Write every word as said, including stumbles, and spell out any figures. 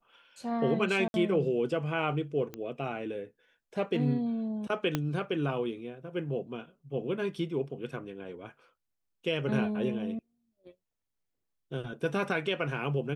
ใช่ผมก็มานั่งใช่คิดโอ้โหเจ้าภาพนี่ปวดหัวตายเลยถ้าเป็อืนถ้ามเป็นถ้าเป็นเราอย่างเงี้ยถ้าเป็นผมอ่ะผมก็นั่งคิดอยู่ว่าผมจะทำยังไงวะแก้ปัอืญหายังไงมเออแต่ถ้าทางแก้ปัญหาของผมนะ